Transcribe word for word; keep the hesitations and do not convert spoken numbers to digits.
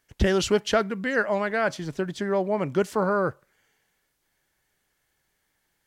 Taylor Swift chugged a beer. Oh, my God. She's a thirty-two-year-old woman. Good for her.